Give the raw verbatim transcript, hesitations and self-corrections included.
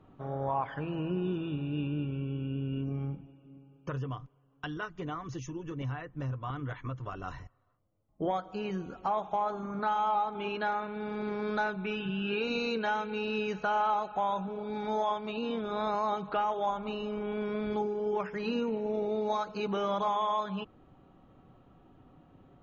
तर्जुमा, अल्लाह के नाम से शुरू जो निहायत मेहरबान रहमत वाला है। वइज़ अख़ज़ना मिनन नबिय्यीना मीसाक़हुम व मिनका व मिन नूहिन व इब्राहीम